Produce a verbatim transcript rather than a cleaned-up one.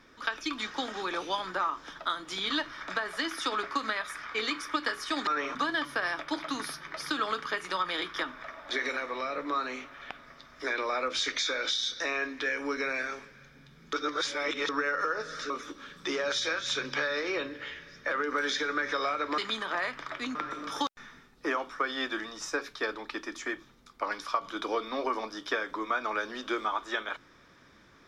démocratique du Congo et le Rwanda. Un deal basé sur le commerce et l'exploitation de bonne affaire pour tous, selon le président américain. They're going to have a lot of money and a lot of success, and uh, we're going to put them aside the rare earth of the assets and pay, and everybody's going to make a lot of money. Des minerais, une et employé de l'UNICEF qui a donc été tué par une frappe de drone non revendiquée à Goma dans la nuit de mardi à mercredi.